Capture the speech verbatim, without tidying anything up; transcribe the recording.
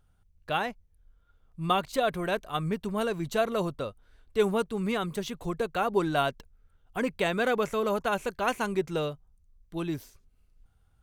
काय? मागच्या आठवड्यात आम्ही तुम्हाला विचारलं होतं तेव्हा तुम्ही आमच्याशी खोटं का बोललात आणि कॅमेरा बसवला होता असं का सांगितलं? पोलीस